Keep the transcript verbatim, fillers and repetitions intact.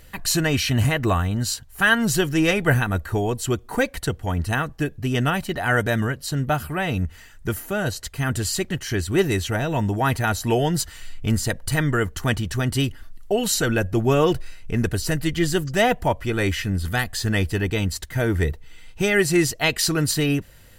Vaccination headlines, fans of the Abraham Accords were quick to point out that the United Arab Emirates and Bahrain, the first counter-signatories with Israel on the White House lawns in September of twenty twenty, also led the world in the percentages of their populations vaccinated against COVID. Here is His Excellency